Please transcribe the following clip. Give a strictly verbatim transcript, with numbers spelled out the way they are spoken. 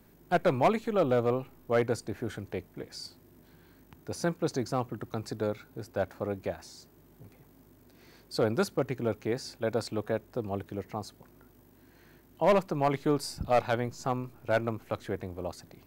At a molecular level, why does diffusion take place? The simplest example to consider is that for a gas. Okay. So, in this particular case, let us look at the molecular transport. All of the molecules are having some random fluctuating velocity.